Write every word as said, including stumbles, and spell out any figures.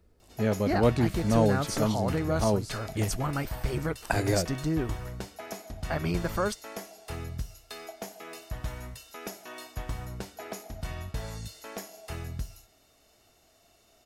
Yeah, but yeah, what if now when she comes holiday wrestling tournament? Yeah. It's one of my favorite things to do. I mean, the first...